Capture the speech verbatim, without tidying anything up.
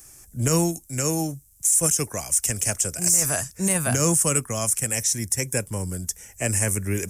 No, no photograph can capture that. Never, never. No photograph can actually take that moment and have it really...